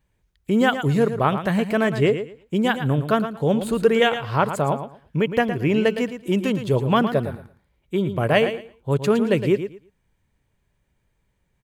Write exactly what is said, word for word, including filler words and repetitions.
ᱤᱧᱟᱹᱜ ᱩᱭᱦᱟᱹᱨ ᱵᱟᱝ ᱛᱟᱦᱮᱸ ᱠᱟᱱᱟ ᱡᱮ ᱤᱧᱟᱹᱜ ᱱᱚᱝᱠᱟᱱ ᱠᱚᱢ ᱥᱩᱫ ᱨᱮᱭᱟᱜ ᱦᱟᱨ ᱥᱟᱶ ᱢᱤᱫᱴᱟᱝ ᱨᱤᱱ ᱞᱟᱹᱜᱤᱫ ᱤᱧ ᱫᱩᱧ ᱡᱳᱜᱢᱟᱱ ᱠᱟᱱᱟ ᱾ ᱤᱧ ᱵᱟᱰᱟᱭ ᱦᱚᱪᱚᱧ ᱞᱟᱹᱜᱤᱫ